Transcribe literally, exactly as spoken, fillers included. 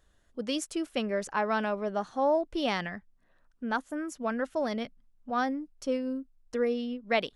With these two fingers, I run over the whole piano. Nothing's wonderful in it. One, two, three, ready.